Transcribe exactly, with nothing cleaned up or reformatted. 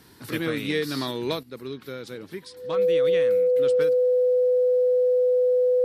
Primer oient amb el lot de productes Aerofix. Bon dia, oient. No, espera...